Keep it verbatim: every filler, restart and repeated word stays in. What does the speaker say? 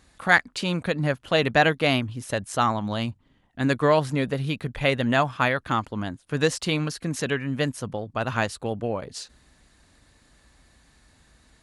Crack team couldn't have played a better game, he said solemnly, and the girls knew that he could pay them no higher compliments, for this team was considered invincible by the high school boys.